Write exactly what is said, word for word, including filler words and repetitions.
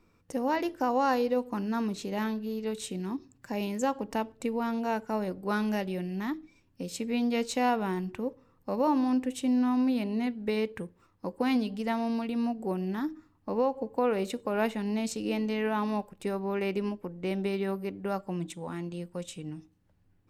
Tewali kawaayiro konna mu kirangiriro kino kayinza kutaputibwa ng'akawa eggwanga lyonna, ekibinja ky'abantu oba omuntu kinnoomu yenna ebbeetu okwenyigira mu mulimu gwonna oba okukola ekikolwa kyonna ekigendererwamu okutyoboola erimu ku ddembe eryogeddwako mu kiwandiiko kino.